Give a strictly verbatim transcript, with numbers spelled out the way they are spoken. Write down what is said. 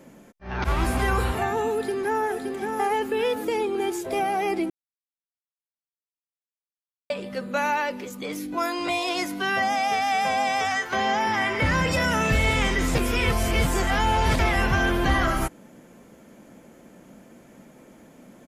Goodbye, 'cause this one means forever. Now you're in the cities I never felt.